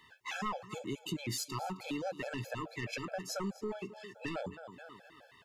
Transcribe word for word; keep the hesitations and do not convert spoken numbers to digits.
How? Can you stop Caleb and I felt catch up at some point? No.